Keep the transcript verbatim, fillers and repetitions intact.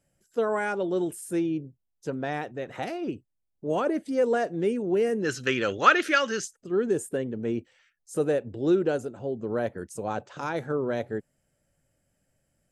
throw out a little seed to Matt that, hey, what if you let me win this veto? What if y'all just threw this thing to me so that Blue doesn't hold the record? So I tie her record.